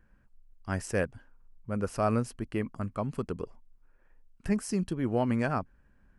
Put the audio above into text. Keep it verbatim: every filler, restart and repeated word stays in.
I said, when the silence became uncomfortable. Things seem to be warming up.